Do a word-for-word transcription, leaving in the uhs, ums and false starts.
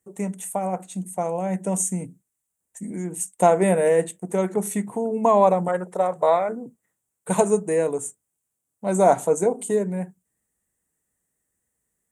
O tempo de falar o que tinha que falar, então assim, t tá vendo? É, tipo, tem hora que eu fico uma hora a mais no trabalho por causa delas. Mas, ah, fazer o quê, né?